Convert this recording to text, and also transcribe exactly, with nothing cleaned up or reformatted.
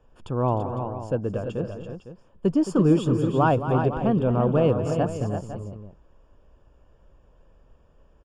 After all, said the Duchess, the disillusions of life may depend on our way of assessing it.